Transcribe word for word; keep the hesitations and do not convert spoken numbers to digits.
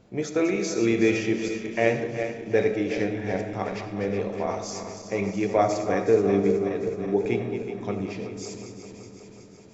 Mister Lee's leadership and dedication have touched many of us and give us better living and working conditions.